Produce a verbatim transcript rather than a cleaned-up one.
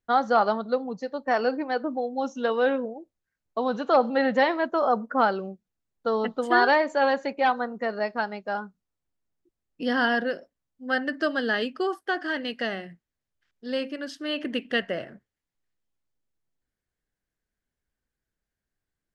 हाँ ज्यादा, मतलब मुझे तो कह लो कि मैं तो मोमोज लवर हूँ, और मुझे तो अब मिल जाए मैं तो अब खा लूं। तो अच्छा। तुम्हारा ऐसा वैसे क्या मन कर रहा है खाने का? यार, मन तो मलाई कोफ्ता खाने का है, लेकिन उसमें एक दिक्कत है।